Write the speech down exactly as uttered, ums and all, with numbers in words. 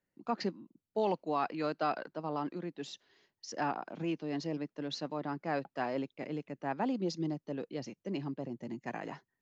kaksi polkua, joita tavallaan yritysriitojen selvittelyssä voidaan käyttää, eli, eli tämä välimiesmenettely ja sitten ihan perinteinen käräjä,